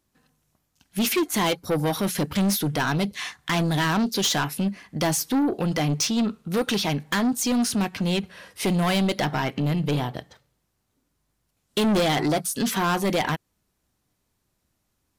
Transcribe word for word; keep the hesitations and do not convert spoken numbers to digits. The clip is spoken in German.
Wie viel Zeit pro Woche verbringst du damit, einen Rahmen zu schaffen, dass du und dein Team wirklich ein Anziehungsmagnet für neue Mitarbeitenden werdet? In der letzten Phase der